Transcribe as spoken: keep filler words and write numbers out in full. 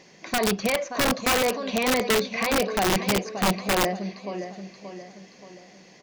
Qualitätskontrolle käme durch keine Qualitätskontrolle.